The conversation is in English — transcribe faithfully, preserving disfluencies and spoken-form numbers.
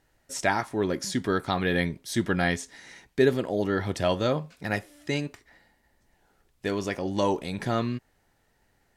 Staff were like super accommodating, super nice. Bit of an older hotel though. And I think there was like a low income